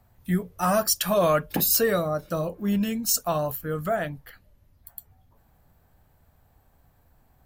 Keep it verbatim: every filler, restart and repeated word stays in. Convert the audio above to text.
You asked her to share the winnings of your bank.